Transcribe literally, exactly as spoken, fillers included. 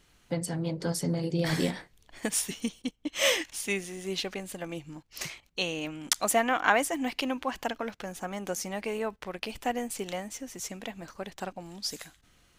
pensamientos en el día a día. Sí, sí, sí, sí, yo pienso lo mismo. Em, o sea, no, a veces no es que no pueda estar con los pensamientos, sino que digo, ¿por qué estar en silencio si siempre es mejor estar con música?